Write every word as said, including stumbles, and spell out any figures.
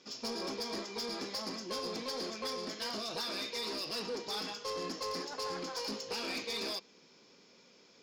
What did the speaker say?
¿Saben que yo soy su pana? ¿Saben que yo